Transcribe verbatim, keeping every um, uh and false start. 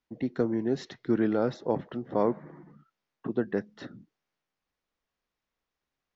Anti-Communist guerrillas often fought to the death.